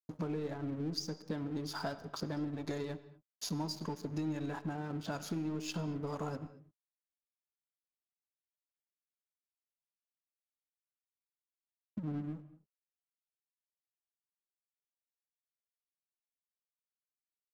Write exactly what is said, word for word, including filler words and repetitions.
مستقبلية يعني نفسك تعمل إيه في حياتك في الأيام اللي جاية في مصر وفي الدنيا اللي إحنا مش عارفين إيه وشها من ضهرها دي؟ إمم.